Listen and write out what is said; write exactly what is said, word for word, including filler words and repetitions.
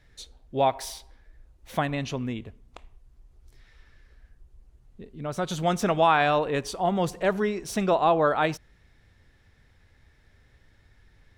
walks financial need. You know, it's not just once in a while, it's almost every single hour I